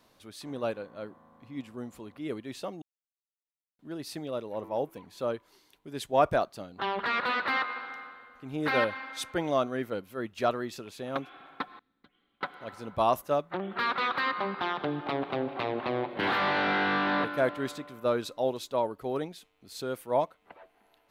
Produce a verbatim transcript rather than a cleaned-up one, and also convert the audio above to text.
We simulate a, a huge room full of gear. We do some really simulate a lot of old things. So with this wipeout tone, you can hear the spring line reverb, very juddery sort of sound, like it's in a bathtub. They're characteristic of those older style recordings, the surf rock.